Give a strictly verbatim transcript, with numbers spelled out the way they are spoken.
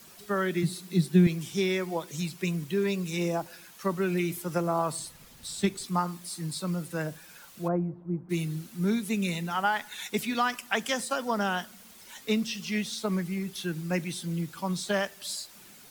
Spirit is, is doing here, what he's been doing here probably for the last six months in some of the ways we've been moving in. And I, if you like, I guess I want to introduce some of you to maybe some new concepts